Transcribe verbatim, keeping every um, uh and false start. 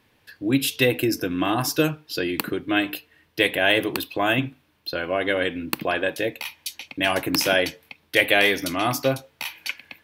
which deck is the master. So you could make deck A if it was playing. So if I go ahead and play that deck, now I can say deck A is the master.